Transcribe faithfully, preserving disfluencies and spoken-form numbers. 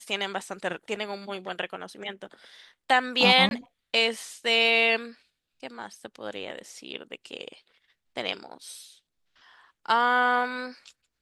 tienen bastante, tienen un muy buen reconocimiento. También, Oh, este, ¿qué más te podría decir de que tenemos?